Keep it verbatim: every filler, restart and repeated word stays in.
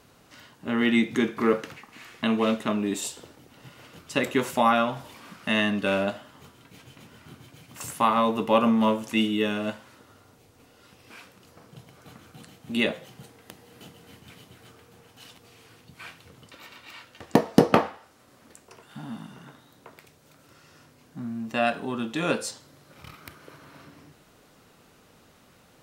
a really good grip and won't come loose. Take your file and uh, file the bottom of the uh, gear. And that ought to do it.